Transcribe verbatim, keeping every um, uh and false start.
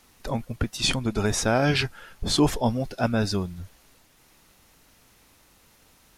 en compétition de dressage, sauf en monte Amazone.